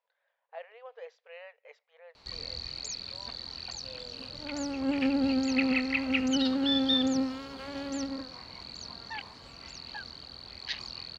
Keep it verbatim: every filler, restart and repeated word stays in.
I really want to experience experience it and you know, uh,